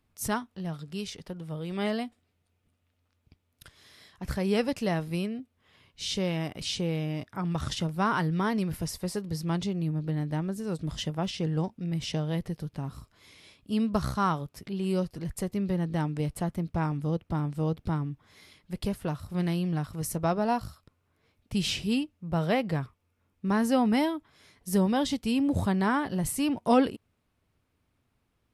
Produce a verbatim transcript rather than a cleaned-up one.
רוצה להרגיש את הדברים האלה. את חייבת להבין ש, שהמחשבה על מה אני מפספסת בזמן שאני עם הבן אדם הזה, זאת מחשבה שלא משרתת אותך. אם בחרת להיות, לצאת עם בן אדם ויצאתם פעם ועוד פעם ועוד פעם, וכיף לך ונעים לך וסבבה לך, תשהי ברגע. מה זה אומר? זה אומר שתהיי מוכנה לשים all